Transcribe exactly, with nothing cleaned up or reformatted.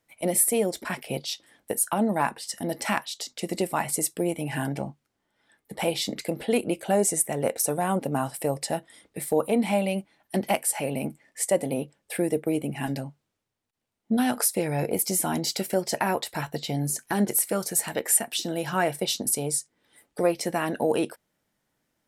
in a sealed package that's unwrapped and attached to the device's breathing handle. The patient completely closes their lips around the mouth filter before inhaling and exhaling steadily through the breathing handle. Niox Vero is designed to filter out pathogens, and its filters have exceptionally high efficiencies, greater than or equal